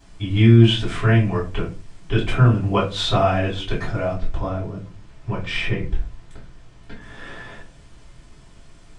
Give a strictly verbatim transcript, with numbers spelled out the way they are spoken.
use the framework to determine what size to cut out the plywood, what shape.